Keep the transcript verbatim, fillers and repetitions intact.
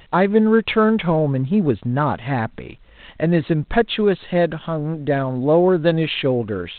Ivan returned home, and he was not happy, and his impetuous head hung down lower than his shoulders.